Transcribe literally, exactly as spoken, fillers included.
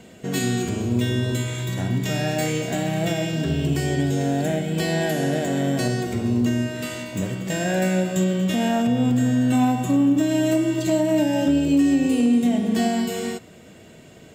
Sampai akhir hayatku, bertahun-tahun aku mencari dan